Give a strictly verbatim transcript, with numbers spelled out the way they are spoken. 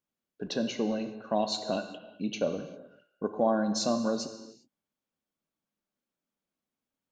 potentially cross-cut each other, requiring some resolution